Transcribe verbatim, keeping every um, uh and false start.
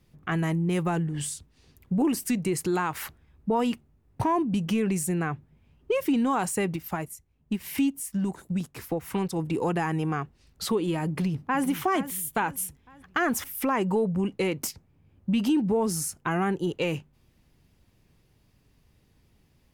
and I never lose. Bull still dey laugh, but he come begin reason am. If he no accept the fight, he fit look weak for front of the other animal, so he agree. As the fight starts, ants fly go bull head, begin buzz around in air.